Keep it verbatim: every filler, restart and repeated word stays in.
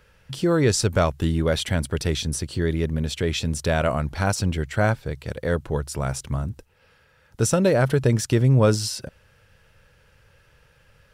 Curious about the U S Transportation Security Administration's data on passenger traffic at airports last month, the Sunday after Thanksgiving was